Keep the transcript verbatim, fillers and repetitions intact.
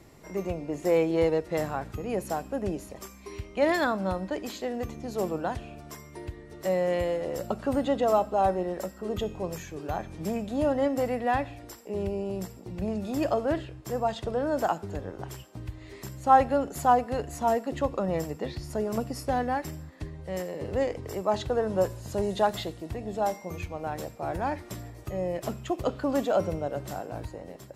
dediğim gibi Z, Y ve P harfleri yasaklı değilse. Genel anlamda işlerinde titiz olurlar, e, akıllıca cevaplar verir, akıllıca konuşurlar, bilgiye önem verirler, e, bilgiyi alır ve başkalarına da aktarırlar. Saygı, saygı, saygı çok önemlidir, sayılmak isterler e, ve başkalarını da sayacak şekilde güzel konuşmalar yaparlar. E, çok akıllıca adımlar atarlar Zeynep'ler.